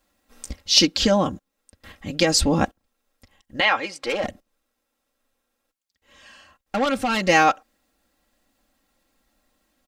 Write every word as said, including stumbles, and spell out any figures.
She'd kill him. And guess what? Now he's dead. I want to find out